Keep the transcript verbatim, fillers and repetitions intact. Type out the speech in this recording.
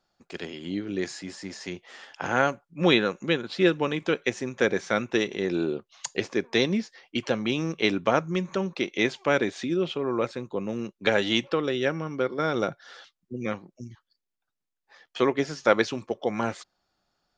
Increíble, sí, sí, sí. Ah, bueno, bueno, sí es bonito, es interesante el este tenis y también el bádminton que es parecido, solo lo hacen con un gallito, le llaman, ¿verdad? La una una solo que ese es tal vez un poco más